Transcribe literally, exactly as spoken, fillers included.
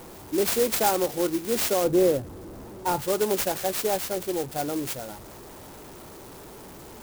مثل یک سرماخوردگی ساده افراد مشخصی هستن که مبتلا میشن.